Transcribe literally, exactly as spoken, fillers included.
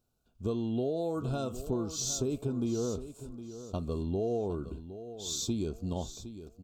The Lord hath forsaken the earth, and the Lord seeth not.